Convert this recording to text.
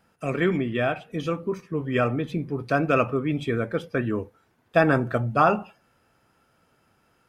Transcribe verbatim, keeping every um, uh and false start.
El riu Millars és el curs fluvial més important de la província de Castelló, tant en cabal